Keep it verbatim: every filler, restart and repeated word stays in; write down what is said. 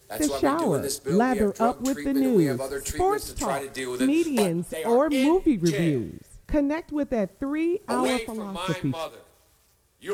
That's to shower, lather up with the news, sports talk, comedians, or movie reviews. Connect with that three-hour philosophy.